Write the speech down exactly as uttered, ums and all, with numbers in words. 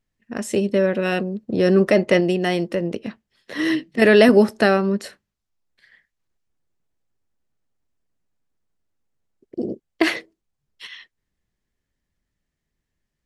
Así, de verdad, yo nunca entendí, nadie entendía, pero les gustaba mucho.